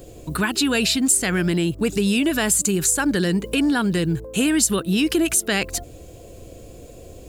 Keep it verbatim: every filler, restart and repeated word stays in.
Graduation ceremony with the University of Sunderland in London. Here is what you can expect